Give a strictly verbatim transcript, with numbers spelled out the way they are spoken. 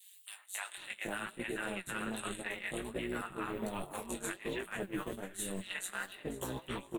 양식이나 해상이나 전대의 소리나 아무 없는 일지 말며 신만신 모두